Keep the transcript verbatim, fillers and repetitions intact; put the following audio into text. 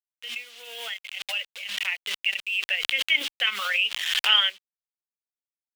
the new rule and, and what its impact is going to be. But just in summary, um,